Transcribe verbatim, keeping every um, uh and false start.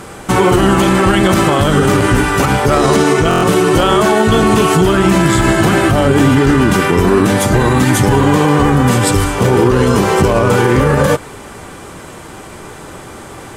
Burn in the ring of fire, went down, down, down, and the flames went higher. Burns, burns, burns, a ring of fire.